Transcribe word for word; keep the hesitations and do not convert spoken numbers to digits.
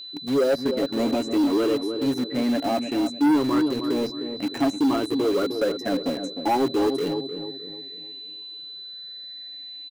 You also get robust analytics, easy payment options, email marketing tools, and customizable website templates, all built in.